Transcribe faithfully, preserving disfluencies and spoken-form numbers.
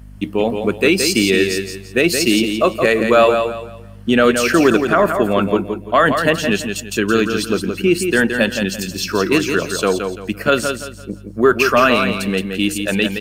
people, what they see is, they see, okay, well, you know, it's true we're the powerful one, but our intention is to really just live in peace. Their intention is to destroy Israel. So because we're trying to make peace and they